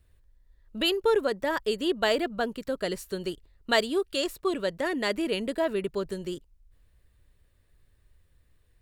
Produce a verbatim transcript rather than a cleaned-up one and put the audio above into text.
బిన్పూర్ వద్ద ఇది భైరబ్బంకితో కలుస్తుంది మరియు కేశ్పూర్ వద్ద నది రెండుగా విడిపోతుంది.